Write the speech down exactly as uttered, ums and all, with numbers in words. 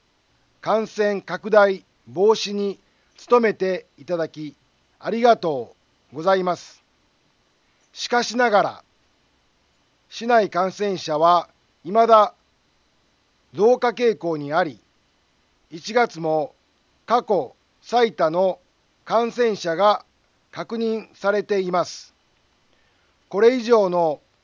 感染拡大防止に努めていただき、ありがとうございます。しかしながら、市内感染者はいまだ増加傾向にあり、いちがつも過去最多の感染者が確認されています。これ以上の